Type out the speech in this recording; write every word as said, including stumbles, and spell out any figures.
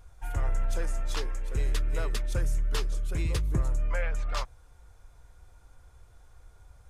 Chase a chick, yeah, never chase a bitch. Mask off.